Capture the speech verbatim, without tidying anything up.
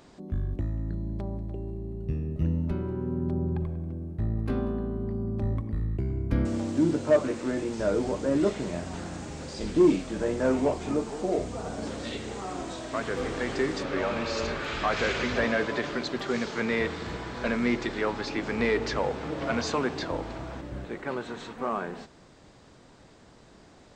Do the public really know what they're looking at? Indeed, do they know what to look for? I don't think they do, to be honest. I don't think they know the difference between a veneered, an immediately obviously veneered top and a solid top. Did it come as a surprise?